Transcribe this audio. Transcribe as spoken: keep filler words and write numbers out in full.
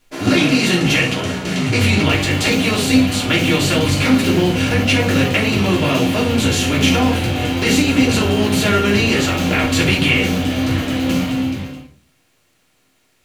Ladies and gentlemen, if you'd like to take your seats, make yourselves comfortable, and check that any mobile phones are switched off, this evening's award ceremony is about to begin.